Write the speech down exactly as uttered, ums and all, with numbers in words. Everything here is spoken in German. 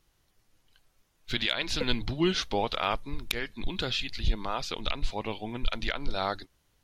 Für die einzelnen Boule-Sportarten gelten unterschiedliche Maße und Anforderungen an die Anlagen.